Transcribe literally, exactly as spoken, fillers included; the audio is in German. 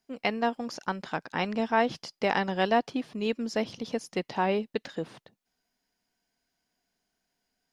Änderungsantrag eingereicht, der ein relativ nebensächliches Detail betrifft.